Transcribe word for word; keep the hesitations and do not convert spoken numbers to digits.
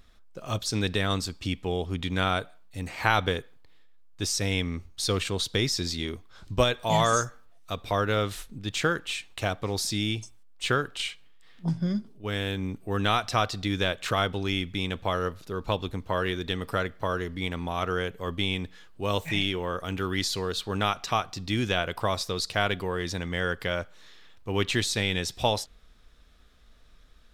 the ups and the downs of people who do not inhabit the same social space as you, but are yes. a part of the church, capital C church. Mm-hmm. When we're not taught to do that tribally, being a part of the Republican Party or the Democratic Party, or being a moderate or being wealthy or under-resourced, we're not taught to do that across those categories in America. But what you're saying is, Paul,